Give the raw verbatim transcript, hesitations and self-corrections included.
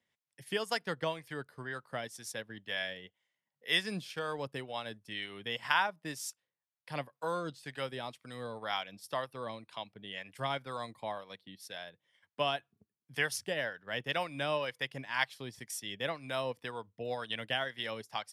It feels like they're going through a career crisis every day, isn't sure what they want to do. They have this kind of urge to go the entrepreneurial route and start their own company and drive their own car, like you said. But they're scared, right? They don't know if they can actually succeed. They don't know if they were born. You know, Gary Vee always talks